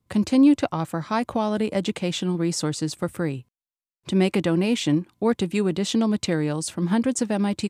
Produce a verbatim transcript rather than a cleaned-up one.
continue to offer high-quality educational resources for free. To make a donation or to view additional materials from hundreds of M I T